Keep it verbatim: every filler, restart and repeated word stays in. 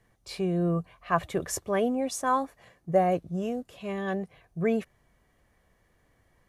to have to explain yourself, that you can re